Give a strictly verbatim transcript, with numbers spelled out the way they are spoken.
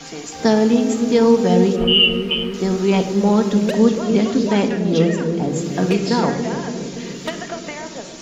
Sterling still very they react more to good than to bad news as a result.